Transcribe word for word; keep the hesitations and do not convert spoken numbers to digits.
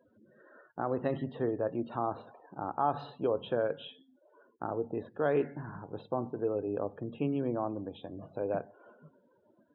Uh, we thank you too that you task uh, us, your church, uh, with this great uh, responsibility of continuing on the mission so that